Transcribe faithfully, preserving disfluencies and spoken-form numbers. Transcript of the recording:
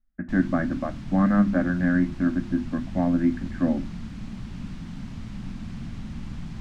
entered by the Botswana Veterinary Services for Quality Control.